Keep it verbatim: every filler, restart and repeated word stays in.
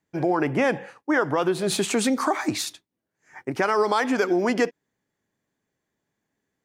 born again, we are brothers and sisters in Christ. And can I remind you that when we get